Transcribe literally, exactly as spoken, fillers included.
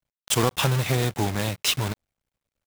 졸업하는 해외 보험의 팀원은